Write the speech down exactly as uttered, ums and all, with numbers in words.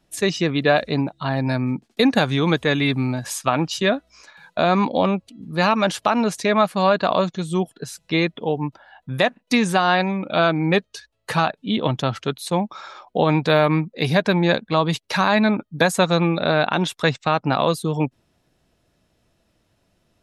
sitze ich hier wieder in einem Interview mit der lieben Swantje. Ähm, und wir haben ein spannendes Thema für heute ausgesucht. Es geht um Webdesign äh, mit K I-Unterstützung. Und ähm, ich hätte mir, glaube ich, keinen besseren äh, Ansprechpartner aussuchen